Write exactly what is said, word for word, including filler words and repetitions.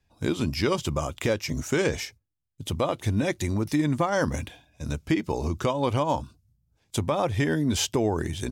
isn't just about catching fish. It's about connecting with the environment and the people who call it home. It's about hearing the stories and